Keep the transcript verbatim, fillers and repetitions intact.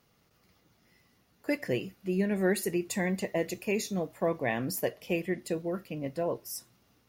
Quickly, the university turned to educational programs that catered to working adults.